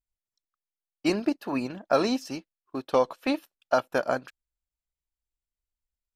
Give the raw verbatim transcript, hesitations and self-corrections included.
In between, Alesi, who took fifth after Andretti.